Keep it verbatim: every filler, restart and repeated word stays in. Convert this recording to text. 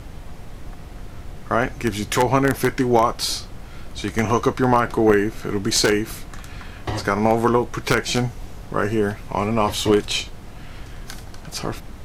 Right, gives you twelve fifty watts, so you can hook up your microwave. It'll be safe. It's got an overload protection right here, on and off switch. That's our